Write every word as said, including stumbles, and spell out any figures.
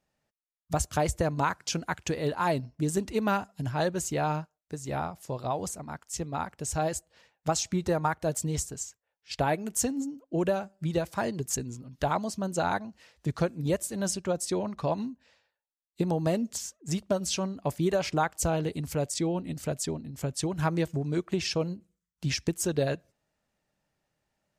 was preist der Markt schon aktuell ein? Wir sind immer ein halbes Jahr bis Jahr voraus am Aktienmarkt. Das heißt, was spielt der Markt als nächstes? Steigende Zinsen oder wieder fallende Zinsen? Und da muss man sagen, wir könnten jetzt in eine Situation kommen, im Moment sieht man es schon auf jeder Schlagzeile, Inflation, Inflation, Inflation, haben wir womöglich schon die Spitze der